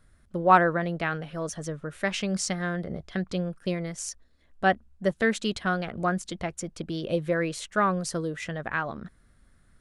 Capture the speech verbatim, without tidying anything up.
The water running down the hills has a refreshing sound and a tempting clearness, but the thirsty tongue at once detects it to be a very strong solution of alum.